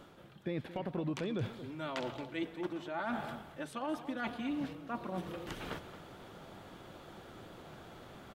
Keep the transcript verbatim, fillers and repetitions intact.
Tem, falta produto ainda? Não, eu comprei tudo já. É só aspirar aqui e tá pronto.